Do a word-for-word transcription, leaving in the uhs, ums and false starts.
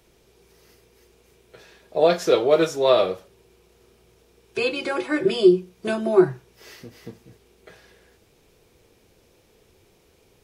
Alexa, what is love? Baby, don't hurt me no more.